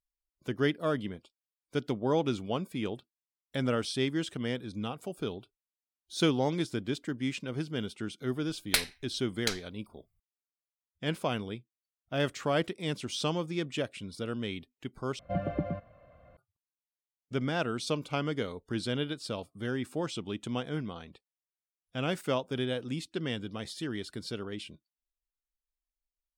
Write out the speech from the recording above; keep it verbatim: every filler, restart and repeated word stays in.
the great argument that the world is one field and that our Savior's command is not fulfilled so long as the distribution of his ministers over this field is so very unequal. And finally, I have tried to answer some of the objections that are made to personal. The matter some time ago presented itself very forcibly to my own mind, and I felt that it at least demanded my serious consideration.